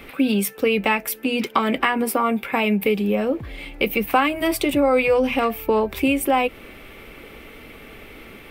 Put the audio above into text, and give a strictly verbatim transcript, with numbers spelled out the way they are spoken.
Increase playback speed on Amazon Prime Video. If you find this tutorial helpful, please like